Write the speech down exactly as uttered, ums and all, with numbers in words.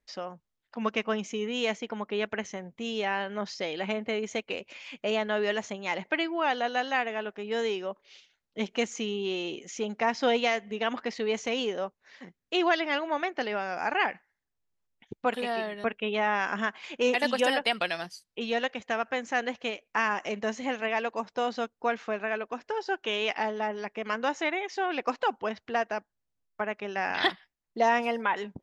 eso. Como que coincidía, así como que ella presentía, no sé, la gente dice que ella no vio las señales, pero igual a la larga lo que yo digo es que si, si en caso ella, digamos que se hubiese ido, igual en algún momento le iban a agarrar, porque, que- Claro. porque ya, ajá, y, Era y yo cuestión de lo, tiempo nomás. y yo lo que estaba pensando es que, ah, entonces el regalo costoso, ¿cuál fue el regalo costoso? Que ella- a la, la que mandó a hacer eso le costó pues plata para que la, le hagan el mal.